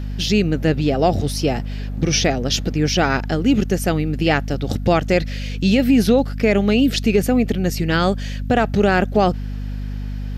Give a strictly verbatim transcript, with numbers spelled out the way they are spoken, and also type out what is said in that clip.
regime da Bielorrússia. Bruxelas pediu já a libertação imediata do repórter e avisou que quer uma investigação internacional para apurar qual